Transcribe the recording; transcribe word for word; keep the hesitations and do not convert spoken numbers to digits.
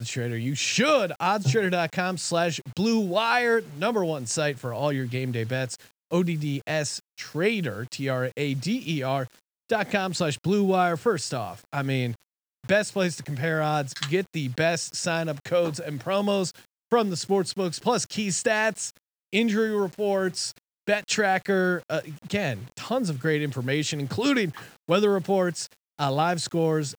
Trader, you should. oddstrader.com slash blue wire, number one site for all your game day bets. O D D S Trader, T R A D E R dot com slash blue wire. First off, I mean, best place to compare odds. Get the best sign up codes and promos from the sports books, plus key stats, injury reports, bet tracker. Uh, again, tons of great information, including weather reports, uh, live scores,